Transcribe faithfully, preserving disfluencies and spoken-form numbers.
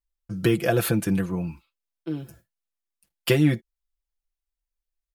big elephant in the room. Mm. Can you